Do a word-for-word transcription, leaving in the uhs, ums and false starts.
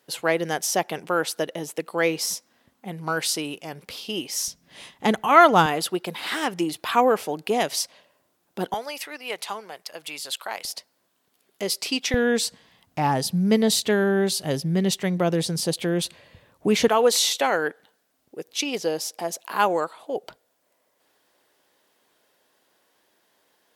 It's right in that second verse that is the grace and mercy and peace. In our lives, we can have these powerful gifts, but only through the atonement of Jesus Christ. As teachers, as ministers, as ministering brothers and sisters, we should always start with Jesus as our hope.